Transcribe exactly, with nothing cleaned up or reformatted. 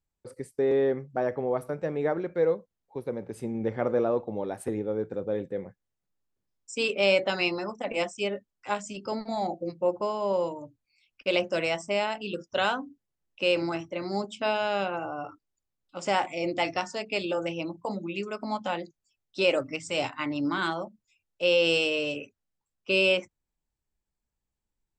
pues, que esté, vaya, como bastante amigable, pero justamente sin dejar de lado como la seriedad de tratar el tema. Sí, eh, también me gustaría hacer así como un poco que la historia sea ilustrada, que muestre mucha, o sea, en tal caso de que lo dejemos como un libro como tal, quiero que sea animado, eh, que